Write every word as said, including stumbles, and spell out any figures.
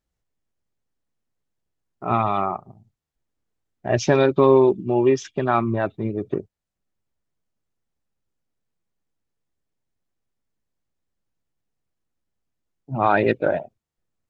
हाँ, ऐसे मेरे को मूवीज के नाम याद नहीं रहते। हाँ, ये तो है।